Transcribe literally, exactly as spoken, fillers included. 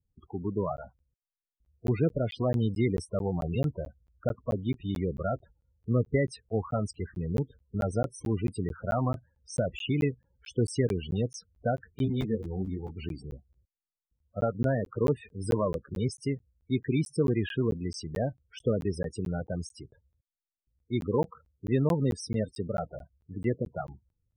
Кудуара. Уже прошла неделя с того момента, как погиб ее брат, но пять оханских минут назад служители храма сообщили, что серый жнец так и не вернул его к жизни. Родная кровь взывала к мести, и Кристел решила для себя, что обязательно отомстит. Игрок, виновный в смерти брата, где-то там.